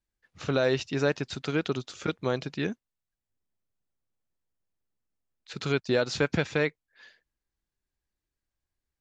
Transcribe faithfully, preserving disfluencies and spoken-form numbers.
Vielleicht, ihr seid ja zu dritt oder zu viert, meintet ihr? Zu dritt, ja, das wäre perfekt.